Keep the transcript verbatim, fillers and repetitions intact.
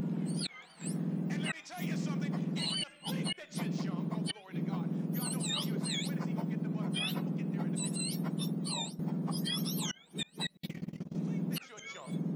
And let me tell you something. Before you think that shit, Sean, oh, glory to God. God knows what you were saying. When is he going to get the butterfly? I'm going to get there in a minute.